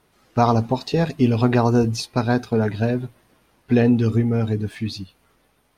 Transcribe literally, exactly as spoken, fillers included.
Par la portière, il regarda disparaître la grève, pleine de rumeurs et de fusils.